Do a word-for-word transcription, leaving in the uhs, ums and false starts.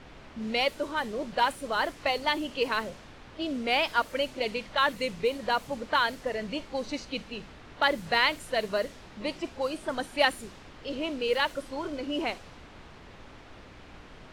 ਮੈਂ ਤੁਹਾਨੂੰ ਦਸ ਵਾਰ ਪਹਿਲਾਂ ਹੀ ਕਿਹਾ ਹੈ ਕਿ ਮੈਂ ਆਪਣੇ ਕ੍ਰੈਡਿਟ ਕਾਰਡ ਦੇ ਬਿੱਲ ਦਾ ਭੁਗਤਾਨ ਕਰਨ ਦੀ ਕੋਸ਼ਿਸ਼ ਕੀਤੀ, ਪਰ ਬੈਂਕ ਸਰਵਰ ਵਿੱਚ ਕੋਈ ਸਮੱਸਿਆ ਸੀ। ਇਹ ਮੇਰਾ ਕਸੂਰ ਨਹੀਂ ਹੈ।